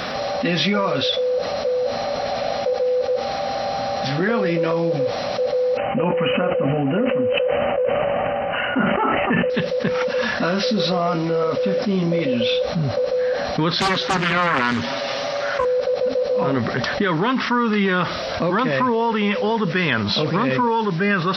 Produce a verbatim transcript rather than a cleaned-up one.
is yours. There's really no no perceptible difference. This is on uh, fifteen meters. Hmm. What's the study on? on a, yeah, run through the uh, okay. run through all the all the bands. Okay. Run through all the bands. Let's